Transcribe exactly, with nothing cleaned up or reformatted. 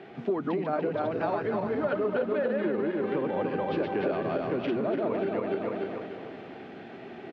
fourteen items on out in red of the menu. Come on and check it out, because you're not going to know.